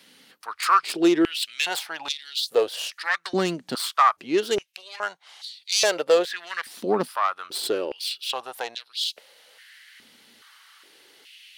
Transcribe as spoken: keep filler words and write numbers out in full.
for church leaders, ministry leaders, those struggling to stop using porn, and those who want to fortify themselves so that they never